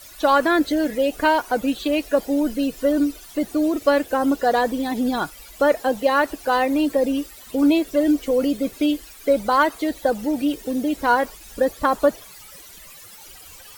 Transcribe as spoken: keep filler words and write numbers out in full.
चौदां च रेखा अभिषेक कपूर दी फिल्म फितूर पर कम्म करा दियां हियां, पर अज्ञात कारणें करी उ'नें फिल्म छोड़ी दित्ती ते बाद च तब्बू गी उं'दी थाह्र प्रस्थापत